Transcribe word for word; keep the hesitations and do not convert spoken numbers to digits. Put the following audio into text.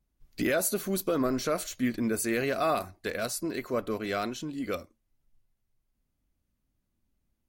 Die erste Fußballmannschaft spielt in der Serie A, der ersten ecuadorianischen Liga.